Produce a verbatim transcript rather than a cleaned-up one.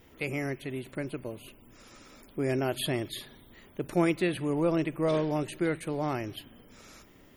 adherent to these principles. We are not saints. The point is we're willing to grow along spiritual lines.